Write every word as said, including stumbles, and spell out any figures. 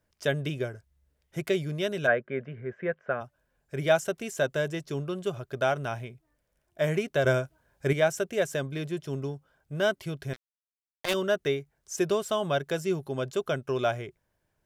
चंडीगढ़ हिक यूनियन इलाइक़े जी हेसियत सां रियासती सतह जे चूंडुनि जो हक़दार नाहे, अहिड़ीअ तरह रियासती असम्बलीअ जूं चूंडूं न थियूं थियनि ऐं उन ते सिधो संओं मर्कज़ी हुकूमत जो कंट्रोल आहे।